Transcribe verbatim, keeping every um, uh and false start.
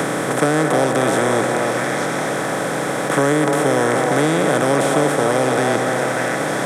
thank all those who prayed for me and also for all the